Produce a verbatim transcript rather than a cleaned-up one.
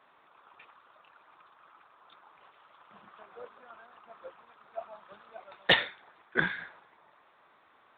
很多地方人像北京比较好，很厉害的。